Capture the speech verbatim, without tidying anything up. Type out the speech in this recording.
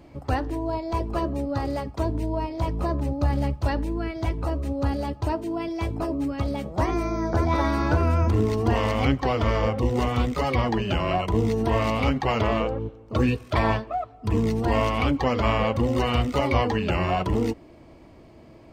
Quabuala, quabuala, quabuala, quabuala, quabuala, quabuala, quabuala, quabuala, quabuala. Buan quala, buan quala, we are buan quala, we are buan quala, buan quala, we are.